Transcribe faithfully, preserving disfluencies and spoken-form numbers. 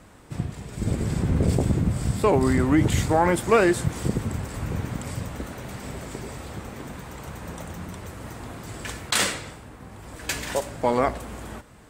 So we reached Ronnie's place. Oh, follow that.